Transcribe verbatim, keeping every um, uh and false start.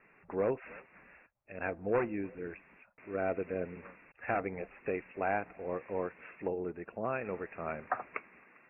growth and have more users rather than having it stay flat or, or slowly decline over time.